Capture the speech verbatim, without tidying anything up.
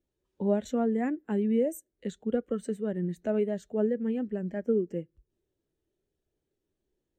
Oarsoaldean, adibidez, eskura prozesuaren eztabaida eskualde mailan planteatu dute.